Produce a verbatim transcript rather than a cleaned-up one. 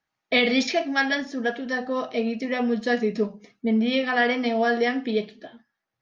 Herrixkak maldan zulatutako egitura multzoak ditu, mendi-hegalaren hegoaldean pilatuta.